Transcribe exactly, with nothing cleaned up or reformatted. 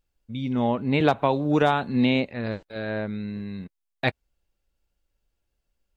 bambino né la paura né... Eh, ehm,